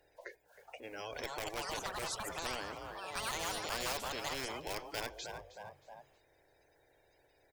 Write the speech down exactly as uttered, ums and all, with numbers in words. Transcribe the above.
You know, if I wasn't pressed for time, I often do walk back to